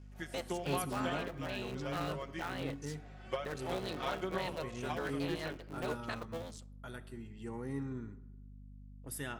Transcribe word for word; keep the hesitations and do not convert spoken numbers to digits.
Fits a wide range of diets. There's only one gram of sugar and no chemicals. A la que vivió en... O sea,